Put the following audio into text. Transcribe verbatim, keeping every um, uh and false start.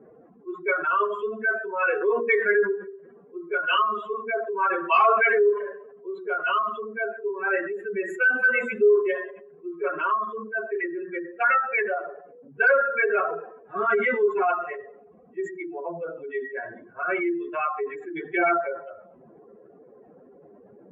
उसका नाम सुनकर तुम्हारे रोंगटे खड़े हो गए, उसका नाम सुनकर तुम्हारे बाल खड़े हो गए, उसका नाम सुनकर तुम्हारे जिस्म में सनसनी सी दौड़ जाए, उसका नाम सुनकर तेरे दिल में तड़प पैदा दर्द पैदा हो। हाँ ये वो जात है जिसकी मोहब्बत मुझे चाहिए, हाँ ये वो जात है जिससे मैं प्यार करता हूँ।